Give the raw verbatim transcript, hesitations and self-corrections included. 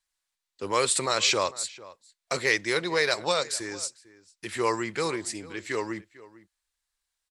The most amount of shots. Okay, the only way that works is if you're a rebuilding team, but if you're a re